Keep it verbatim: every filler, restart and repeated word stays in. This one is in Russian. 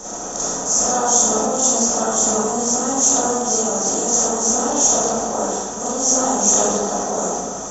Страшно, очень страшно. Мы не знаем, что нам делать. Если мы знаем, что такое, мы не знаем, что это такое.